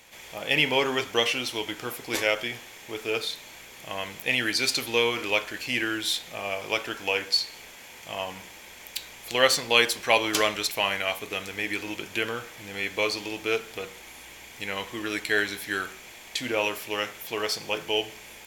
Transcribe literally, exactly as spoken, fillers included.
Uh, any motor with brushes will be perfectly happy with this. Um, any resistive load, electric heaters, uh, electric lights. Um, fluorescent lights will probably run just fine off of them. They may be a little bit dimmer and they may buzz a little bit, but you know, who really cares if you're two dollar fluorescent light bulb?